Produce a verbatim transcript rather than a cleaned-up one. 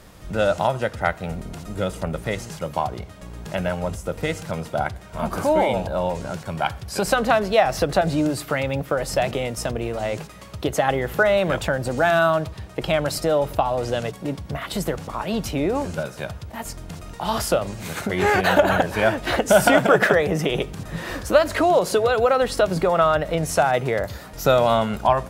The object tracking goes from the face to the body. And then once the face comes back on oh, the cool. screen, it'll uh, come back. So sometimes, yeah, sometimes you lose framing for a second. Somebody like gets out of your frame yep. or turns around. The camera still follows them. It, it matches their body too? It does, yeah. That's awesome. The crazy engineers, yeah. That's super crazy. So that's cool. So what, what other stuff is going on inside here? So um, auto